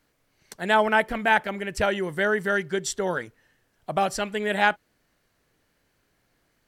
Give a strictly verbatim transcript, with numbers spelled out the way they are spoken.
And now when I come back, I'm going to tell you a very, very good story about something that happened